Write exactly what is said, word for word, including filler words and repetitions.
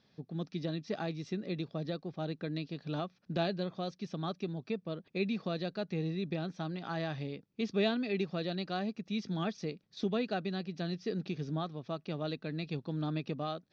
हुकूमत की जानिब से आई जी सिंध एडी ख्वाजा को फारिग करने के खिलाफ दायर दरख्वास्त की समाअत के मौके पर एडी ख्वाजा का तहरीरी बयान सामने आया है। इस बयान में एडी ख्वाजा ने कहा है कि तीस मार्च से सूबाई काबीना की जानिब से उनकी खिदमत वफाक के हवाले करने के हुक्मनामे के बाद